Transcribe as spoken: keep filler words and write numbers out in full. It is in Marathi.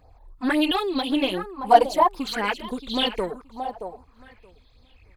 महिनोन महिने वरच्या खिशात घुटमळतो.